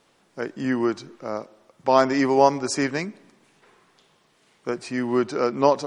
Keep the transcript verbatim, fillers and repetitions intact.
that you would uh, bind the evil one this evening, that you would uh, not